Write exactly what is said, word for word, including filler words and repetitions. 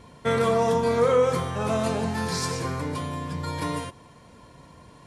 And all